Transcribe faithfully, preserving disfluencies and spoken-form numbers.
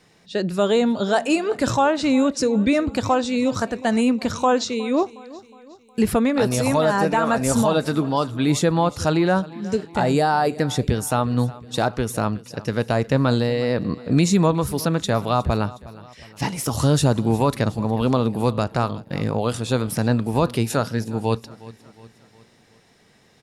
שדברים רעים ככל שיהיו, צהובים ככל שיהיו, חטטניים ככל שיהיו, לפעמים יוצאים מהאדם עצמו. אני יכול לתת דוגמאות בלי שמות חלילה? היה אייטם שפרסמנו, שאת פרסמת, את הבאת אייטם על מישהי מאוד מפורסמת שעברה הפלה. ואני זוכר שהתגובות, כי אנחנו גם עוברים על התגובות באתר, עורך יושב ומסנן תגובות, כי אי אפשר להכניס תגובות.